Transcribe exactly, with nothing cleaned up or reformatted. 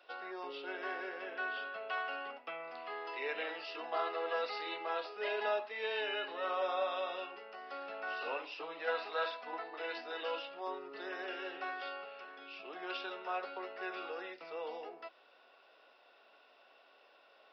Dioses tiene en su mano las cimas de la tierra, son suyas las cumbres de los montes, suyo es el mar porque él lo hizo.